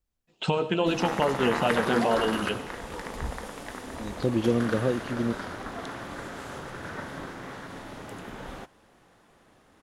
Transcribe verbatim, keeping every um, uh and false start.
Torpil olayı çok fazla duruyor salyakların bağlı olunca. E, tabii canım, daha iki gün